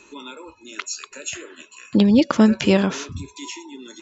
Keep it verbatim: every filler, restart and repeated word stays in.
дневник вампиров.